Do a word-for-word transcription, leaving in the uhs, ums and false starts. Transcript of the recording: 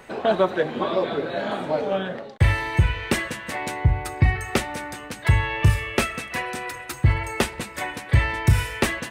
Parfait. Ouais.